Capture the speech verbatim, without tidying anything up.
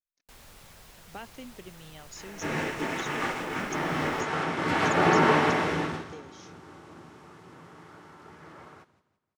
Va fer imprimir els seus documents mateix.